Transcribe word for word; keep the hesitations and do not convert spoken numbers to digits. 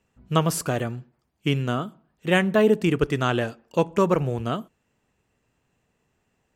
നമസ്കാരം. ഇന്ന് രണ്ടായിരത്തി ഇരുപത്തിനാല് ഒക്ടോബർ മൂന്ന്.